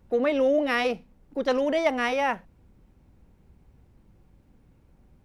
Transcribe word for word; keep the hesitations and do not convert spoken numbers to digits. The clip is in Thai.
กูไม่รู้ไงกูจะรู้ได้ยังไงอะ